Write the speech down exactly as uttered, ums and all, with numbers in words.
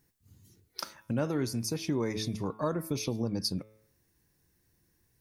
Another is in situations where artificial limits and